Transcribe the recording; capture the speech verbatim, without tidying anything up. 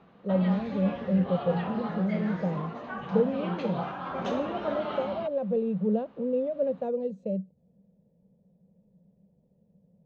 La imagen en que percibe el señor Gitano de un niño, un niño que no estaba en la película, un niño que no estaba en el set.